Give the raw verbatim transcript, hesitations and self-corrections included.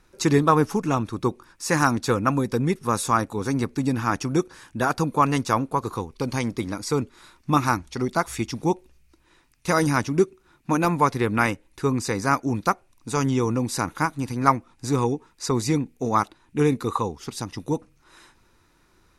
Chưa đến ba mươi phút làm thủ tục, xe hàng chở năm mươi tấn mít và xoài của doanh nghiệp tư nhân Hà Trung Đức đã thông quan nhanh chóng qua cửa khẩu Tân Thanh, tỉnh Lạng Sơn, mang hàng cho đối tác phía Trung Quốc. Theo anh Hà Trung Đức, mọi năm vào thời điểm này thường xảy ra ùn tắc do nhiều nông sản khác như thanh long, dưa hấu, sầu riêng ồ ạt đưa lên cửa khẩu xuất sang Trung Quốc.